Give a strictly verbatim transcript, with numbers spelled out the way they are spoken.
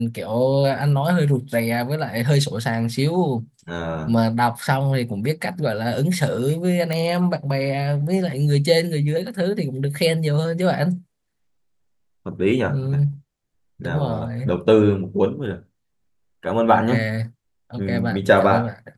kiểu ăn nói hơi rụt rè với lại hơi sỗ sàng xíu, À, mà đọc xong thì cũng biết cách gọi là ứng xử với anh em bạn bè với lại người trên người dưới các thứ thì cũng được khen nhiều hơn chứ bạn. hợp lý nhỉ. Ừ, đúng Nào, à, rồi. đầu tư một cuốn rồi. Cảm ơn bạn Ok, nhé. ok Ừ, bạn, mình chào cảm ơn bạn. bạn.